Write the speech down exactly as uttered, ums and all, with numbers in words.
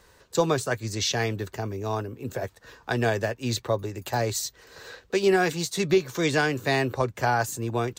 It's almost like he's ashamed of coming on. And in fact, I know that is probably the case. But, you know, if he's too big for his own fan podcast and he won't